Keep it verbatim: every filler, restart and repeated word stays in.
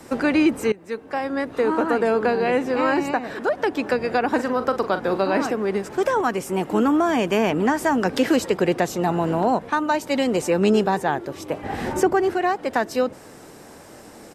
スクリーチじゅっかいめということでお伺いしました、はいえー、どういったきっかけから始まったとかってお伺いしてもいいですか？はい、普段はですねこの前で皆さんが寄付してくれた品物を販売してるんですよ、ミニバザーとして。そこにふらって立ち寄って